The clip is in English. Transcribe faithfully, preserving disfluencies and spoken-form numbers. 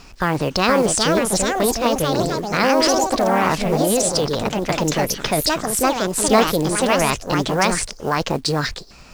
Farther down the street, sweet hydrating, lounges at the door of her new studio, a converted coach, smoking a cigarette and dressed like a jockey.